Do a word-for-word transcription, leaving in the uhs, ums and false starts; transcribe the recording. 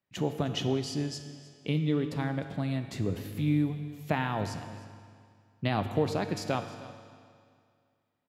mutual fund choices in your retirement plan to a few thousand. Now, of course, I could stop